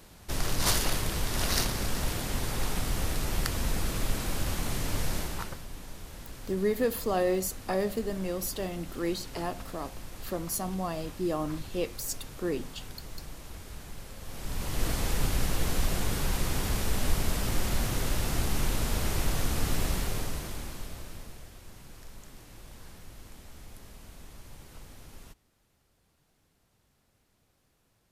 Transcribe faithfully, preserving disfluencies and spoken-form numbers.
The river flows over the millstone grit outcrop from some way beyond Hepst Bridge.